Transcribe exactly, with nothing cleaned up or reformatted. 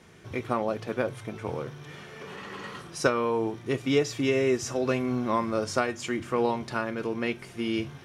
Econolite Type F controller. So if the S V A is holding on the side street for a long time, it'll make the